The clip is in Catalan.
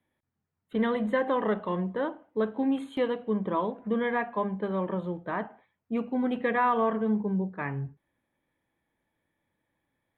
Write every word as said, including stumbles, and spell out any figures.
Finalitzat el recompte, la Comissió de Control donarà compte del resultat i ho comunicarà a l'òrgan convocant.